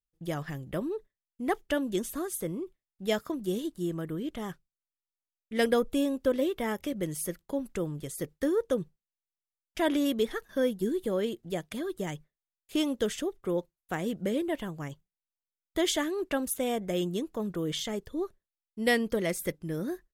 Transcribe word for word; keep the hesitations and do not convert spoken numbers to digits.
vào hàng đống, nấp trong những xó xỉnh và không dễ gì mà đuổi ra. Lần đầu tiên tôi lấy ra cái bình xịt côn trùng và xịt tứ tung. Charlie bị hắt hơi dữ dội và kéo dài, khiến tôi sốt ruột phải bế nó ra ngoài. Tới sáng trong xe đầy những con ruồi sai thuốc, nên tôi lại xịt nữa